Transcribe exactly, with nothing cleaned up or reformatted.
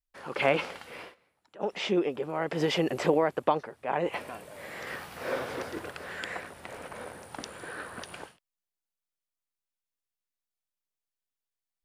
Okay? Don't shoot and give him our position until we're at the bunker. Got it? Got it.